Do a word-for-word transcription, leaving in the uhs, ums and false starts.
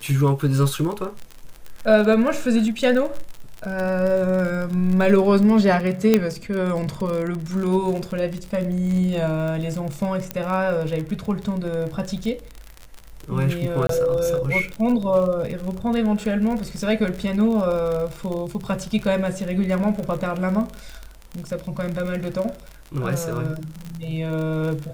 Tu joues un peu des instruments, toi ? euh, bah, Moi, je faisais du piano. Euh, malheureusement, j'ai arrêté parce que entre le boulot, entre la vie de famille, euh, les enfants, et cetera, euh, j'avais plus trop le temps de pratiquer. Ouais, je comprends, euh, ça, ça reprendre euh, et reprendre éventuellement, parce que c'est vrai que le piano, euh, faut, faut pratiquer quand même assez régulièrement pour pas perdre la main, donc ça prend quand même pas mal de temps. Ouais, euh, c'est vrai. Mais euh, pour